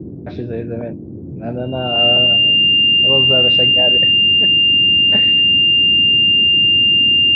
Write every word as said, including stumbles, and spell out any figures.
ماشي زي زمان. انا انا خلاص بقى بشجع.